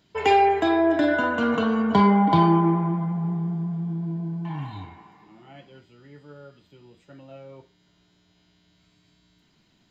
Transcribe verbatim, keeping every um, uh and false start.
Alright, there's the reverb. Let's do a little tremolo.